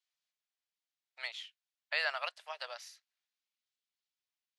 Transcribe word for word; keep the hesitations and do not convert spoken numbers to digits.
ماشي. ايه ده، انا غلطت في واحدة بس.